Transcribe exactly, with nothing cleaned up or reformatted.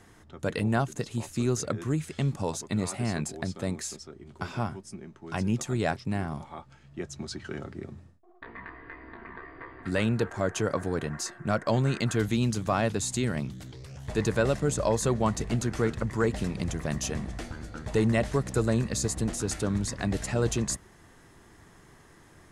but enough that he feels a brief impulse in his hands and thinks, aha, I need to react now. Lane departure avoidance not only intervenes via the steering, the developers also want to integrate a braking intervention. They network the lane assistance systems and intelligence